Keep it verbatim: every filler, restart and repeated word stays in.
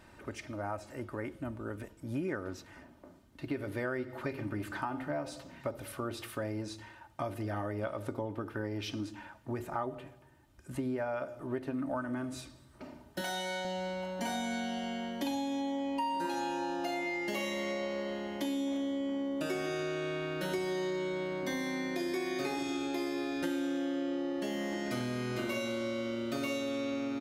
which can last a great number of years. To give a very quick and brief contrast, but the first phrase of the aria of the Goldberg Variations without the uh, written ornaments.